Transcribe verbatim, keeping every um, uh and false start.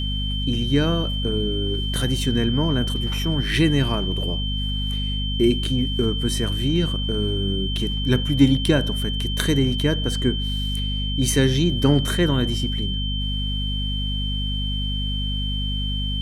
il y a euh, traditionnellement l'introduction générale au droit, et qui euh, peut servir, euh, qui est la plus délicate en fait, qui est très délicate parce que il s'agit d'entrer dans la discipline.